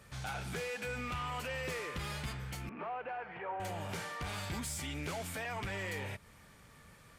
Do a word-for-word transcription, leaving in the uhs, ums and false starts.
avait demandé mode avion ou sinon fermé.